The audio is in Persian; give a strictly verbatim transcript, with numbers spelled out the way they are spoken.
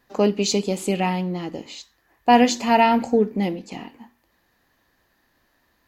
کل پیش کسی رنگ نداشت. براش ترم خورد نمی کردن.